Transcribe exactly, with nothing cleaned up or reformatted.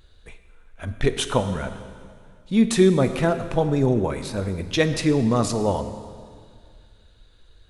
and Pip's comrade. You two may count upon me always, having a genteel muzzle on.